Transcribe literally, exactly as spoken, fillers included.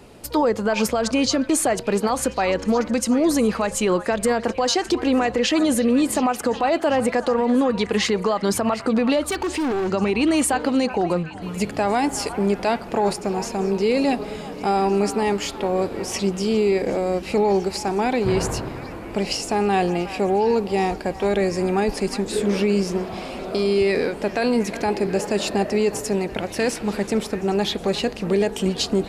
Это даже сложнее, чем писать, признался поэт. Может быть, музы не хватило. Координатор площадки принимает решение заменить самарского поэта, ради которого многие пришли в главную самарскую библиотеку, филологом Ириной Исаковной Коган. Диктовать не так просто на самом деле. Мы знаем, что среди филологов Самары есть профессиональные филологи, которые занимаются этим всю жизнь. И тотальный диктант – это достаточно ответственный процесс. Мы хотим, чтобы на нашей площадке были отличники.